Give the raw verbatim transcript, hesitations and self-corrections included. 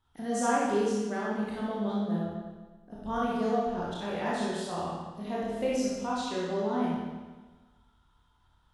And as I gazing round me come among them, upon a yellow pouch I azure saw, that had the face and posture of a lion.